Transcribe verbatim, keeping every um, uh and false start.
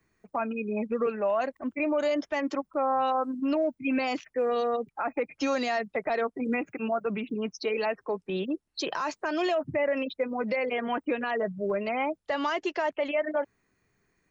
familii în jurul lor. În primul rând pentru că nu primesc afecțiunea pe care o primesc în mod obișnuit ceilalți copii și asta nu le oferă niște modele emoționale bune. Tematica atelierelor